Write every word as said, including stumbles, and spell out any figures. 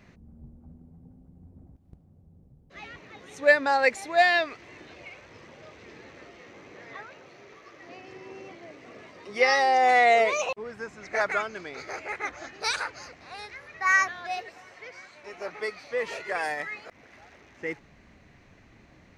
Swim, Alex, swim! Yay! Who is this that's grabbed onto me? It's that fish. It's a big fish guy. Say